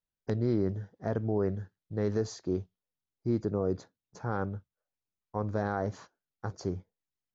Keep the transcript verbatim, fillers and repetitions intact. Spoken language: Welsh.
yn un er mwyn neu ddysgu, hyd yn oed tan, ond fe aeth ati.